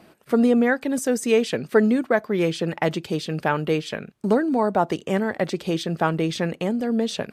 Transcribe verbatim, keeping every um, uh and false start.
From the American Association for Nude Recreation Education Foundation. Learn more about the Anner Education Foundation and their mission